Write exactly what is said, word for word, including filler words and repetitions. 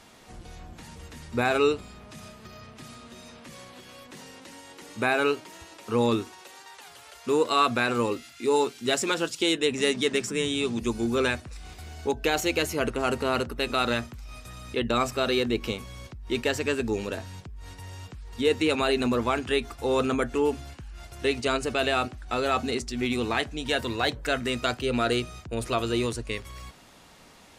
barrel, barrel roll, do a barrel roll। यो जैसे मैं search किया ये देख ये देख सकते हैं, ये जो गूगल है वो कैसे कैसे हटकर हटकर हरकतें कर रहा है, ये डांस कर रही है, देखें ये कैसे कैसे घूम रहा है। ये थी हमारी नंबर वन ट्रिक। और नंबर टू ट्रिक जान से पहले आप अगर आपने इस वीडियो को लाइक नहीं किया तो लाइक कर दें ताकि हमारे हौसला अफजाई हो सके।